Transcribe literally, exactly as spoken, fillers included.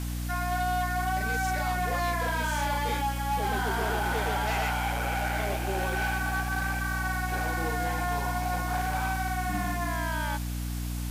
And you stop. What are you gonna be sucking? So you can go up here, man. Oh boy.